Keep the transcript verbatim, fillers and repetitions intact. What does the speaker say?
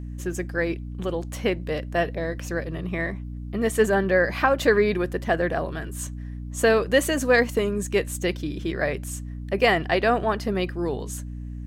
This is a great little tidbit that Eric's written in here. And this is under How to Read with the Tethered Elements. So this is where things get sticky, he writes. Again, I don't want to make rules.